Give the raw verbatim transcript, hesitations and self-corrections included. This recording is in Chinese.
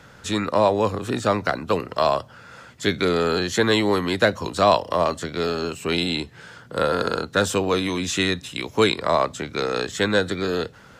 心啊，我很非常感动啊。这个现在因为没戴口罩啊，这个所以呃，但是我有一些体会啊。这个现在这个